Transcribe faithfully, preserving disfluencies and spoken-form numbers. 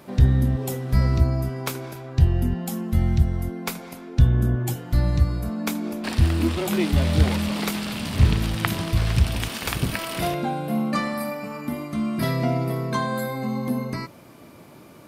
Управление голосом.